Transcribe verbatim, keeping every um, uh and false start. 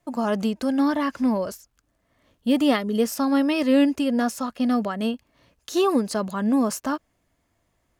घर धितो नराख्नुहोस्। यदि हामीले समयमै ऋण तिर्न सकेनौँ भने के हुन्छ भन्नुहोस् त?